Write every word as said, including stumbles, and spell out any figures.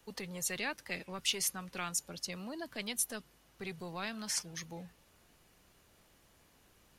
утренней зарядкой в общественном транспорте мы наконец-то прибываем на службу.